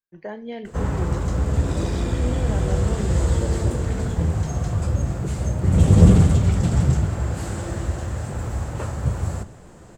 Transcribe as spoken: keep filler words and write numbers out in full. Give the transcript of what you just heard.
Daniel Obono pour soutenir l'amendement numéro soixante-quinze.